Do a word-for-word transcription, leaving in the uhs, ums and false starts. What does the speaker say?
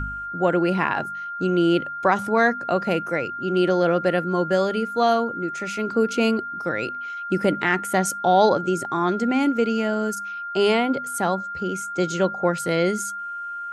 What do we have? You need breath work. Okay, great. You need a little bit of mobility flow, nutrition coaching. Great. You can access all of these on-demand videos and self-paced digital courses